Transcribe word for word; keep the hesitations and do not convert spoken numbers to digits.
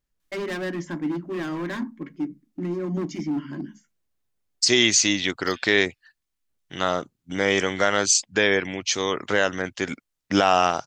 Voy a ir a ver esa película ahora porque me dio muchísimas ganas. Sí, sí, yo creo que nada, me dieron ganas de ver mucho realmente la